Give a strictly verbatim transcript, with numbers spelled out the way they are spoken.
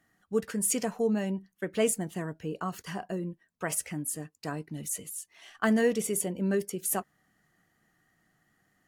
would consider hormone replacement therapy after her own breast cancer diagnosis. I know this is an emotive subject.